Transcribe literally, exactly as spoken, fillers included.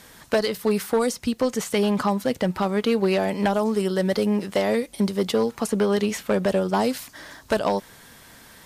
But if we force people to stay in conflict and poverty, we are not only limiting their individual possibilities for a better life, but also